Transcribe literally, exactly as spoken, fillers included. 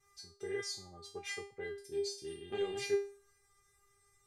с эм тэ эсом у нас большой проект есть, и mm-hmm. я вообще